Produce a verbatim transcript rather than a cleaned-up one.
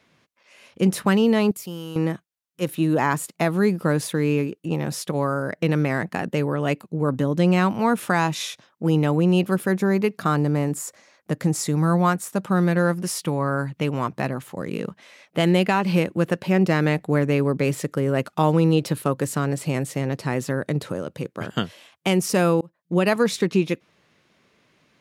In twenty nineteen, if you asked every grocery, you know, store in America, they were like, we're building out more fresh. We know we need refrigerated condiments. The consumer wants the perimeter of the store. They want better for you. Then they got hit with a pandemic where they were basically like, all we need to focus on is hand sanitizer and toilet paper. And so whatever strategic